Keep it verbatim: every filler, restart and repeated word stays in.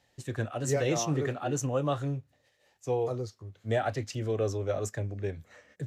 Wir können alles ja, löschen, ja, wir können alles neu machen. So, alles gut. Mehr Adjektive oder so wäre alles kein Problem.